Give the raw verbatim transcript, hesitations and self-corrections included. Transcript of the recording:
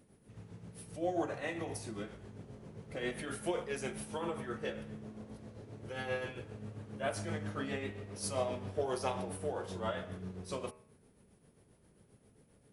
forward angle to it, okay, if your foot is in front of your hip, then that's going to create some horizontal force, right? So the